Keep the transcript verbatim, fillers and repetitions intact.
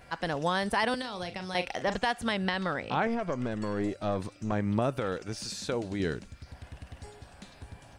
happen at once. I don't know. Like, I'm like, but that's my memory. I have a memory of my mother. This is so weird.